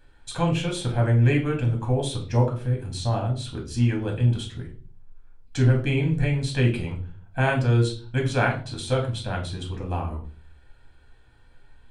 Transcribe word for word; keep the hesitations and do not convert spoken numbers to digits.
is conscious of having laboured in the course of geography and science with zeal and industry, to have been painstaking and as exact as circumstances would allow.